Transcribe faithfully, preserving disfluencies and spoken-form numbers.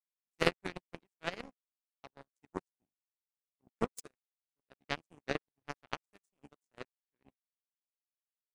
der König von Israel, aber sie wussten in Kürze, dass er die ganzen weltlichen Herrscher absetzen und wird selbst König.